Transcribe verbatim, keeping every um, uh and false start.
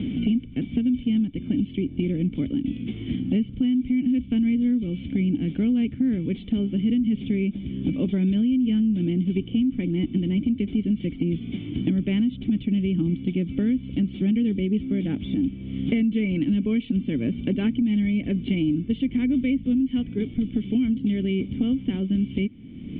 at seven p m at the Clinton Street Theater in Portland. This Planned Parenthood fundraiser will screen A Girl Like Her, which tells the hidden history of over a million young women who became pregnant in the nineteen fifties and sixties and were banished to maternity homes to give birth and surrender their babies for adoption. And Jane, an abortion service, a documentary of Jane. The Chicago-based women's health group performed nearly twelve thousand state